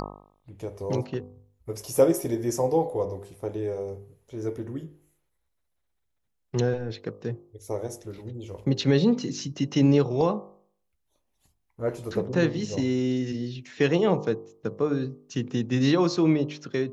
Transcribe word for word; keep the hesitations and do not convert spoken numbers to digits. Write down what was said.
Louis quatorze. Ok. Parce qu'ils savaient que c'était les descendants, quoi. Donc il fallait euh, les appeler Louis. Ouais, j'ai capté. Et que ça reste le Louis, genre. Mais t'imagines, t'es- si t'étais né roi, Ouais, tu dois toute t'appeler ta vie, Louis, genre. c'est, tu fais rien en fait. T'as pas, t'es t'es- t'es déjà au sommet. Tu te, ré-